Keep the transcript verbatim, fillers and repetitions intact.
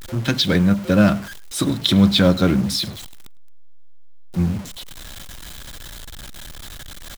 の立場になったら、すごく気持ちはわかるんですよ。うん。